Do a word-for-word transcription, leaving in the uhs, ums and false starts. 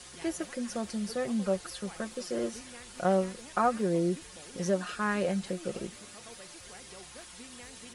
This of consulting certain books for purposes of augury is of high antiquity.